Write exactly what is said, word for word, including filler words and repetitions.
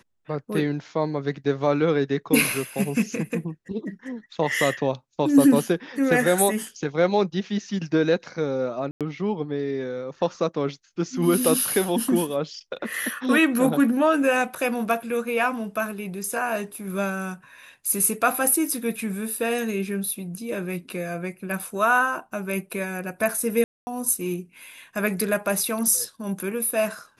Bah, t'es Oui. une femme avec des valeurs et des codes, je pense. Force à toi, force à toi. C'est, c'est vraiment, Merci. c'est vraiment difficile de l'être euh, à nos jours, mais euh, force à toi. Je te souhaite un très bon courage. Oui, beaucoup de monde après mon baccalauréat m'ont parlé de ça. Tu vas, c'est c'est pas facile ce que tu veux faire et je me suis dit avec euh, avec la foi, avec euh, la persévérance et avec de la patience, on peut le faire.